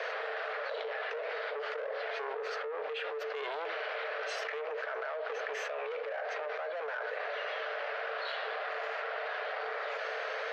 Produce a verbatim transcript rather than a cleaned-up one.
Se gostou, deixa o gostei aí, se inscreva no canal, que a inscrição é grátis, não paga nada.